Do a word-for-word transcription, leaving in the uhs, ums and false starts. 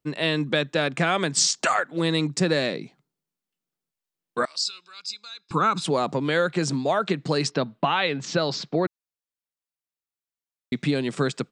and bet dot com and start winning today. We're also brought to you by PropSwap, America's marketplace to buy and sell sports. On your first